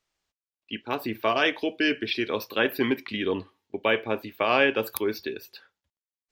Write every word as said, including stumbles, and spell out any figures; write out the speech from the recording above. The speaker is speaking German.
Die Pasiphae-Gruppe besteht aus dreizehn Mitgliedern, wobei Pasiphae das größte ist.